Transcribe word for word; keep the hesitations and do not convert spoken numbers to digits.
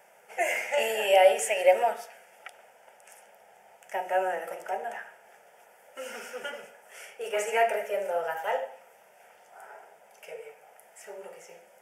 Y ahí seguiremos. Cantando de vez en cuando. Y que siga creciendo Gazal. Qué bien. Seguro que sí.